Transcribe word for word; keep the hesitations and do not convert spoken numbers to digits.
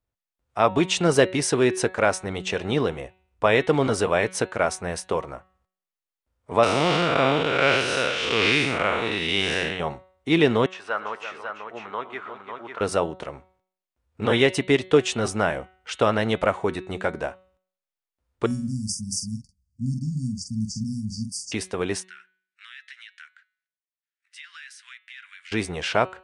Обычно записывается красными чернилами, поэтому называется красная сторна. Или ночь за ночь, у многих утро за утром. Но я теперь точно знаю, что она не проходит никогда. Чистого листа. Но это не так. Делая свой первый в жизни шаг,